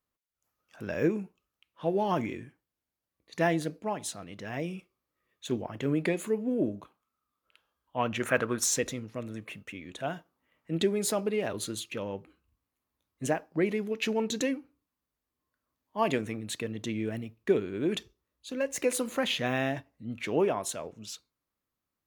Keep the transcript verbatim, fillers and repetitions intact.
Hello, how are you? Today's a bright sunny day, so why don't we go for a walk? Aren't you fed up with sitting in front of the computer and doing somebody else's job? Is that really what you want to do? I don't think it's going to do you any good, so let's get some fresh air and enjoy ourselves.